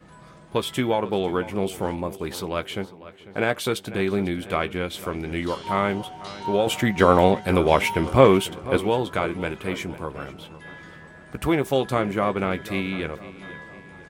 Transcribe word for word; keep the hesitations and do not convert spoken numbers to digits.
plus two Audible originals from a monthly selection, and access to daily news digests from the New York Times, the Wall Street Journal, and the Washington Post, as well as guided meditation programs. Between a full-time job in I T and a